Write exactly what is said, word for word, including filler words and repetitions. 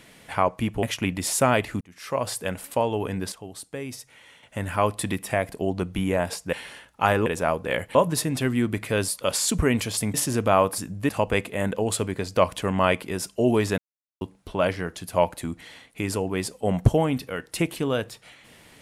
how people actually decide who to trust and follow in this whole space, and how to detect all the B S that I love is out there. I love this interview because uh, super interesting. This is about this topic, and also because Doctor Mike is always an pleasure to talk to. He's always on point, articulate,